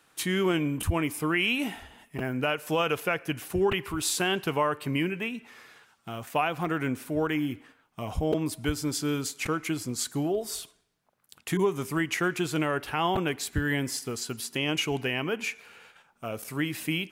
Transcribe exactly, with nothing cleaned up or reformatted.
two and twenty-three, and that flood affected forty percent of our community, uh, five hundred forty uh, homes, businesses, churches, and schools. Two of the three churches in our town experienced uh, substantial damage. Uh, three feet